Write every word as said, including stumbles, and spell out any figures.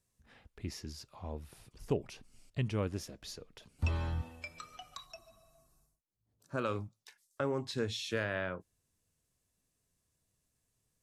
pieces of thought. Enjoy this episode. Hello, I want to share